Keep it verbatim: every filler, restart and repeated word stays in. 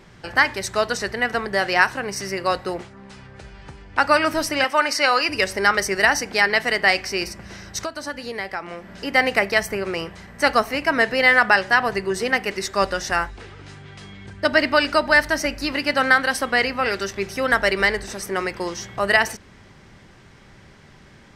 και σκότωσε την εβδομηνταδυάχρονη σύζυγό του. Ακολούθως τηλεφώνησε ο ίδιος στην άμεση δράση και ανέφερε τα εξής: «Σκότωσα τη γυναίκα μου. Ήταν η κακιά στιγμή. Τσακωθήκαμε, πήρε ένα μπαλτά από την κουζίνα και τη σκότωσα». Το περιπολικό που έφτασε εκεί βρήκε τον άντρα στο περίβολο του σπιτιού να περιμένει τους αστυνομικούς. Ο δράστης